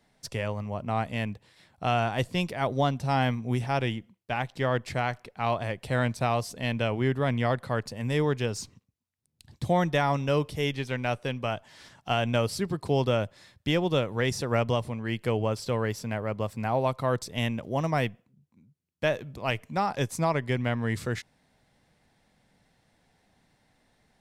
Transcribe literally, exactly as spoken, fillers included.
scale and whatnot. And uh, I think at one time we had a backyard track out at Karen's house, and uh, we would run yard carts, and they were just torn down, no cages or nothing, but uh, no, super cool to be able to race at Red Bluff when Rico was still racing at Red Bluff in the Outlaw carts. And one of my, be- like, not, it's not a good memory for sure.